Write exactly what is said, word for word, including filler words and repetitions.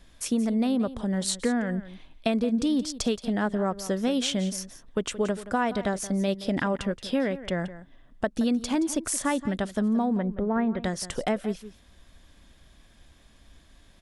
seen the name upon her stern, and indeed taken other observations which would have guided us in making out her character, but the intense excitement of the moment blinded us to everything.